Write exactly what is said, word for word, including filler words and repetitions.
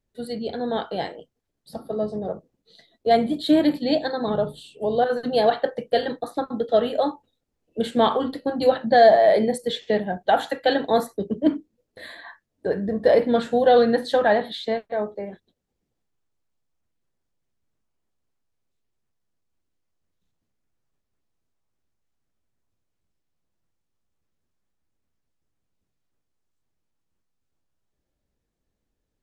توزي دي انا ما يعني، استغفر الله العظيم يا رب. يعني دي اتشهرت ليه انا ما اعرفش والله العظيم. يعني واحده بتتكلم اصلا بطريقه مش معقول تكون دي واحده الناس تشهرها، ما بتعرفش تتكلم اصلا. دي بقت مشهوره والناس تشاور عليها في الشارع وبتاع.